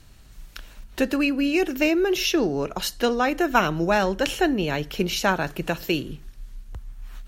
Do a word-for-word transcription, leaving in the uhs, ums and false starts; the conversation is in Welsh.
Dydw i wir ddim yn siŵr os dylai dy fam weld y lluniau cyn siarad gyda thi.